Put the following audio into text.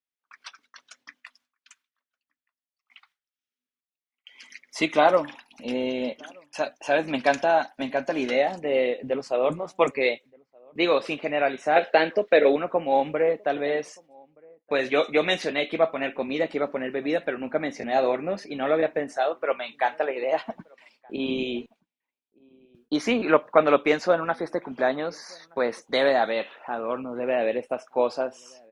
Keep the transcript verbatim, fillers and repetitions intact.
Sí, claro. Eh, sa- sabes, me encanta, me encanta la idea de, de los adornos porque, digo, sin generalizar tanto, pero uno como hombre, tal vez, pues yo, yo mencioné que iba a poner comida, que iba a poner bebida, pero nunca mencioné adornos y no lo había pensado, pero me encanta la idea. Y, y sí, lo- cuando lo pienso en una fiesta de cumpleaños, pues debe de haber adornos, debe de haber estas cosas.